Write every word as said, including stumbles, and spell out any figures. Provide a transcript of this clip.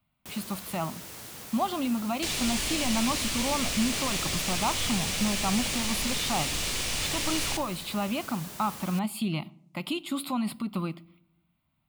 обществу в целом. Можем ли мы говорить, что насилие наносит урон не только пострадавшему, но и тому, кто его совершает? Что происходит с человеком, автором насилия? Какие чувства он испытывает?